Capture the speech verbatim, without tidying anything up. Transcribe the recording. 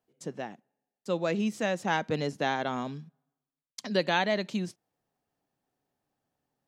to that. So what he says happened is that um, the guy that accused